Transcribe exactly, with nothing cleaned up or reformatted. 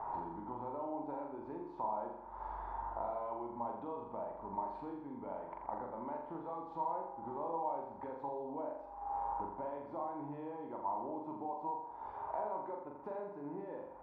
because I don't want to have this inside uh, with my dust bag, with my sleeping bag. I got the mattress outside because otherwise it gets all wet. The bags are in here, you got my water bottle, and I've got the tent in here.